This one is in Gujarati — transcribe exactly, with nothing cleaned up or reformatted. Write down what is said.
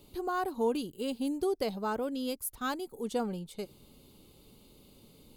કાઠમાર હોળી એ હિન્દુ તહેવારોની એક સ્થાનિક ઉજવણી છે.